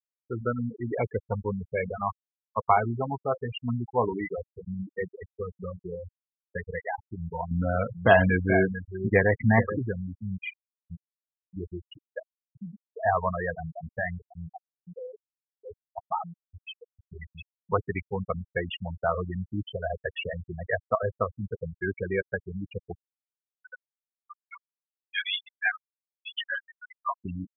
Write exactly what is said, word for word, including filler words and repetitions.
közben így elkezdtem vonni fejben a, a párhuzamokat, és mondjuk való igaz, hogy egy, egy közben szegregációban felnövő gyereknek ugyanúgy nincs jövőképpen. El van a jelenben teljesen apám is. Vagy pedig pont, amit te is mondtál, hogy én úgyse lehetek senkinek. Ezt a, ezt a szintet, amit ők elértek, én úgyse fog